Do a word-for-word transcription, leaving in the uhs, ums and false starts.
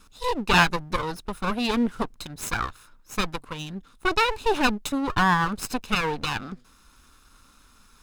"He gathered those before he unhooked himself," said the Queen, "for then he had two arms to carry them."